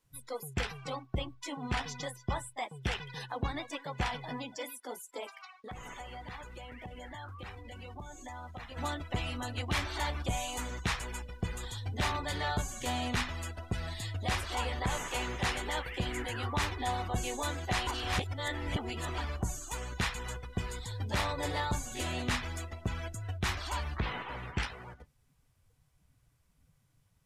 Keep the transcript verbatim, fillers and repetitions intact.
Disco stick, don't think too much, just bust that kick. I wanna take a ride on your disco stick. Let's play it out game, play it out game. Do you want love or you want fame, or you win that game? Know the love game. Let's play it out game, play it out game. Do you want love or you want fame? And here we go. Know the love game.